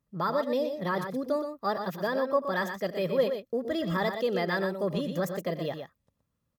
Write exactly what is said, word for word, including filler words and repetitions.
बाबर ने राजपूतों और अफगानों को परास्त करते हुए ऊपरी भारत के मैदानों को भी ध्वस्त कर दिया।